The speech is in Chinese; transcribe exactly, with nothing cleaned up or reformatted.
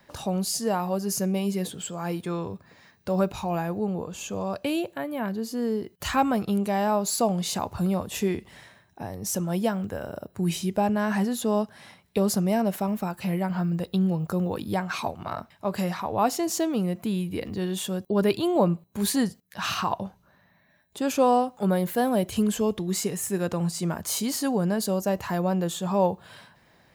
同事啊或是身边一些叔叔阿姨就都会跑来问我说，诶安雅，就是他们应该要送小朋友去嗯什么样的补习班啊，还是说有什么样的方法可以让他们的英文跟我一样好吗？ OK 好，我要先声明的第一点就是说我的英文不是好，就是说我们分为听说读写四个东西嘛，其实我那时候在台湾的时候